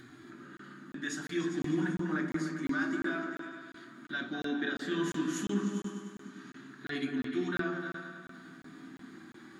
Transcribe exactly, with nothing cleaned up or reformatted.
Desafíos comunes como la crisis climática, la cooperación sur-sur, la agricultura,